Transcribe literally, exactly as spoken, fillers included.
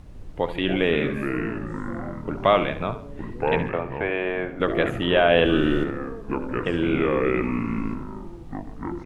posibles culpables, ¿no? Entonces lo que hacía el, el